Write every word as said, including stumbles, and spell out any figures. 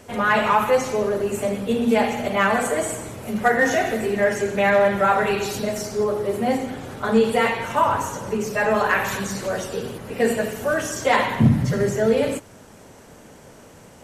My office will release an in-depth analysis in partnership with the University of Maryland Robert H. Smith School of Business on the exact cost of these federal actions to our state. Because the first step to resilience